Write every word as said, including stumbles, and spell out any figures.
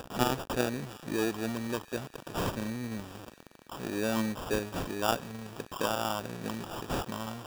Then the old woman looked up at the screen, and the young face lightened the shadow into a smile.